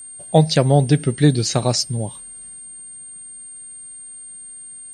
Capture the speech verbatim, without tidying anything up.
Entièrement dépeuplé de sa race noire.